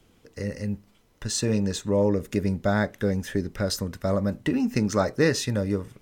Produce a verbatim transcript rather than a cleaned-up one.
in, in pursuing this role of giving back, going through the personal development, doing things like this. You know, you're